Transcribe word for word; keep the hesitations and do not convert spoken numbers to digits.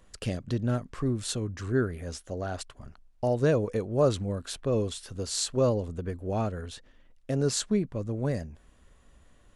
camp did not prove so dreary as the last one, although it was more exposed to the swell of the big waters and the sweep of the wind.